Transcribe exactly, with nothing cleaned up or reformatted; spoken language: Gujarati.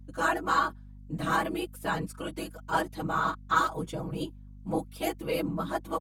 કાળમાં ધાર્મિક સાંસ્કૃતિક અર્થમાં આ ઉજવણી મુખ્યત્વે મહત્વ